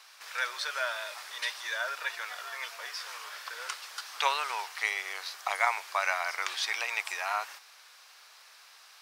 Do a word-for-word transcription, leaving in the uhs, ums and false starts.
¿Reduce la inequidad regional en el país, en lo que usted ha dicho? Todo lo que hagamos para reducir la inequidad